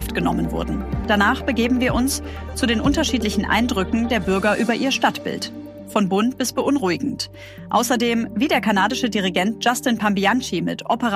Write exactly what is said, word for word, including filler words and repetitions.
genommen wurden. Danach begeben wir uns zu den unterschiedlichen Eindrücken der Bürger über ihr Stadtbild. Von bunt bis beunruhigend. Außerdem, wie der kanadische Dirigent Justin Pambianchi mit Opera